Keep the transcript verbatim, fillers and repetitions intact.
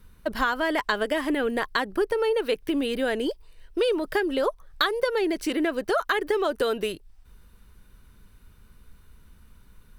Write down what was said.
భావాల అవగాహన ఉన్న అద్భుతమైన వ్యక్తి మీరు అని మీ ముఖంలో అందమైన చిరునవ్వుతో అర్థమవుతోంది.